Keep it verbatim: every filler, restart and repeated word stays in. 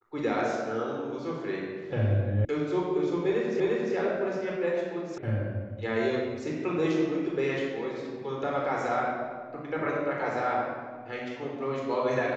cuidar, senão eu vou sofrer. É, Eu sou, eu sou benefici- beneficiado por essa minha predisposição. é, E aí eu sempre planejo muito bem as coisas. Tipo, quando eu tava casado, me preparando para casar, a gente comprou os móveis da